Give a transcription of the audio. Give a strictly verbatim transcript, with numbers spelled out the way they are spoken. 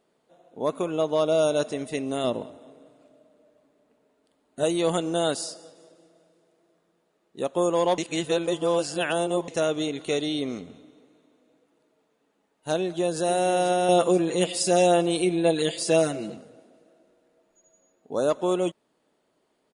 وكل ضلالة في النار. أيها الناس، يقول ربك في الجزعان بكتابه الكريم: هل جزاء الإحسان إلا الإحسان؟ ويقول